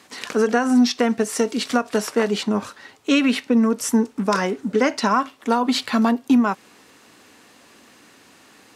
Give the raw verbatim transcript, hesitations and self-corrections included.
Also das ist ein Stempelset. Ich glaube, das werde ich noch ewig benutzen, weil Blätter, glaube ich, kann man immer